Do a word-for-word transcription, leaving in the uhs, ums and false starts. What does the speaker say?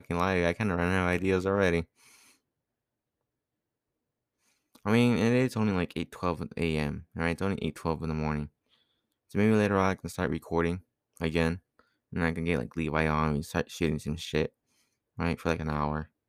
can lie, I kind of run out of ideas already. I mean, it is only like eight twelve a m Alright, it's only eight twelve in the morning. So maybe later on I can start recording again. And I can get like Levi on and start shooting some shit. Right, for like an hour.